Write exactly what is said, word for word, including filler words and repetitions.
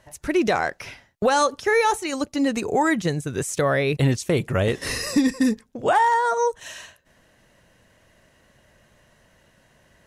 It's pretty dark. Well, Curiosity looked into the origins of this story. And it's fake, right? Well...